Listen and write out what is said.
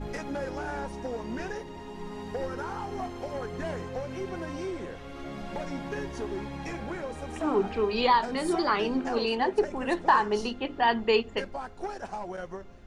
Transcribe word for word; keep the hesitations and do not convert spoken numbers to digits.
It may last for a minute, or an hour, or a day, or even a year, but eventually it will subside. True, ये आपने जो line बोली ना कि पूरे family के साथ देख सकते. If I quit, however,